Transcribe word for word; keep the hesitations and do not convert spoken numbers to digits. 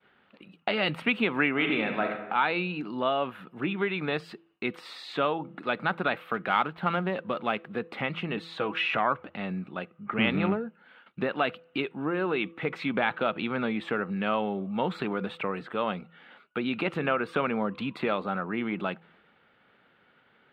Yeah, and speaking of rereading it, like I love rereading this. It's so like not that I forgot a ton of it, but like the tension is so sharp and like granular mm-hmm. that like it really picks you back up, even though you sort of know mostly where the story's going. But you get to notice so many more details on a reread, like